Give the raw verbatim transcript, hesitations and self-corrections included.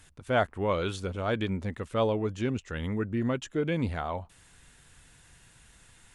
The fact was that I didn't think a fellow with Jim's training would be much good anyhow.